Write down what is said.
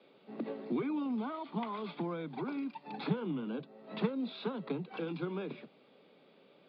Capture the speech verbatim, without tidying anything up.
We will now pause for a brief ten-minute, ten-second intermission.